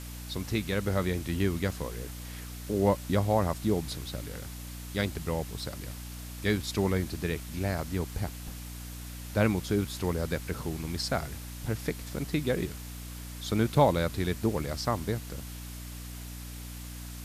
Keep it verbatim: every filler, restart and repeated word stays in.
Som tiggare behöver jag inte ljuga för er. Och jag har haft jobb som säljare. Jag är inte bra på att sälja. Jag utstrålar ju inte direkt glädje och pepp. Däremot så utstrålar jag depression och misär. Perfekt för en tiggare ju. Så nu talar jag till ett dåliga samvete.